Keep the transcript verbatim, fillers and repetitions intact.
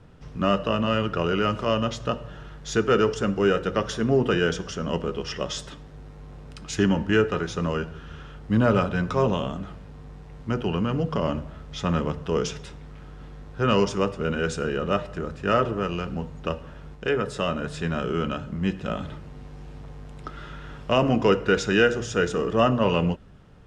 Natanael Galilean Kaanasta, Sebedoksen pojat ja kaksi muuta Jeesuksen opetuslasta. Simon Pietari sanoi, minä lähden kalaan. Me tulemme mukaan, sanoivat toiset. He nousivat veneeseen ja lähtivät järvelle, mutta eivät saaneet sinä yönä mitään. Aamunkoitteessa Jeesus seisoi rannalla, mutta